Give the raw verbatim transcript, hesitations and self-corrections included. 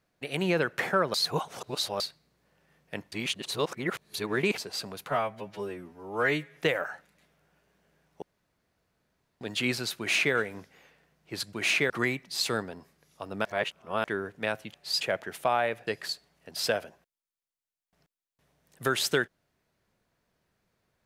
any other parallels and the system was probably right there when Jesus was sharing his was sharing great sermon on the Mount after Matthew chapter five, six, and seven. Verse thirteen.